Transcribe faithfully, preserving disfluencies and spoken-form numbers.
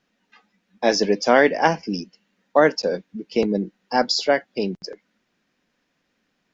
As a retired athlete, Orta became an abstract painter.